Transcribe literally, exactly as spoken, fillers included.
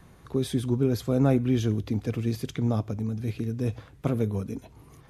koje su izgubile svoje najbliže u tim terorističkim napadima dve hiljade prve godine.